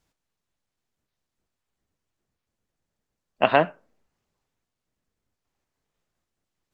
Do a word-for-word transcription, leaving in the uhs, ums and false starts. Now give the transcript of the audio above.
Aha.